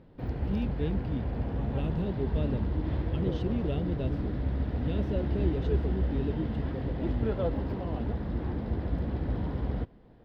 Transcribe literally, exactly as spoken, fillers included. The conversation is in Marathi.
ही वेंकी, राधा गोपालम आणि श्री रामदासू यासारख्या यशस्वी तेलुगू चित्रपटात